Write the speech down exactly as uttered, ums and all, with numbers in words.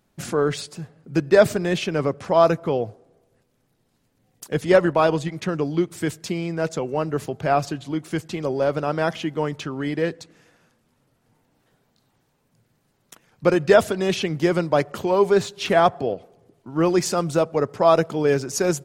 First, the definition of a prodigal. If you have your Bibles, you can turn to Luke fifteen. That's a wonderful passage. Luke fifteen eleven. I'm actually going to read it. But a definition given by Clovis Chappell really sums up what a prodigal is. It says,